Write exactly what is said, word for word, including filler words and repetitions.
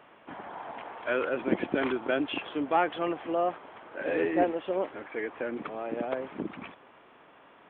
as, as an extended bench. Some bags on the floor. Hey. A tent or something? Looks like a tent. Aye, aye.